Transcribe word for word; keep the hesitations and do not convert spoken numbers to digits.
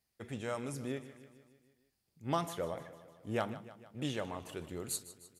yapacağımız bir mantra var. Yam, bija mantra diyoruz.